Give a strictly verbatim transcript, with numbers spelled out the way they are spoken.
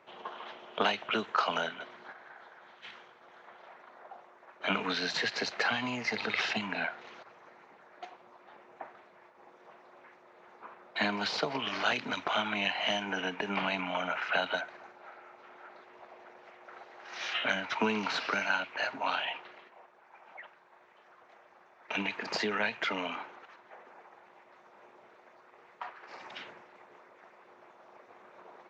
light blue colored. And it was just as tiny as your little finger. And it was so light in the palm of your hand that it didn't weigh more than a feather. And its wings spread out that wide. And you could see right through them.